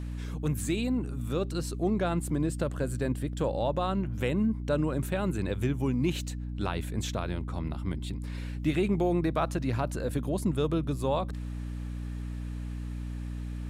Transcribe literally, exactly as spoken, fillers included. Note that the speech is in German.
Und sehen wird es Ungarns Ministerpräsident Viktor Orbán, wenn, dann nur im Fernsehen. Er will wohl nicht live ins Stadion kommen nach München. Die Regenbogendebatte, die hat für großen Wirbel gesorgt.